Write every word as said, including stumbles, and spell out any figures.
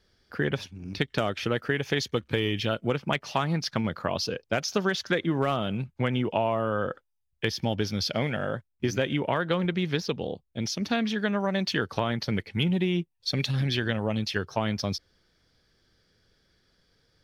create a mm-hmm. TikTok? Should I create a Facebook page? What if my clients come across it? That's the risk that you run when you are a small business owner, is that you are going to be visible. And sometimes you're going to run into your clients in the community. Sometimes you're going to run into your clients on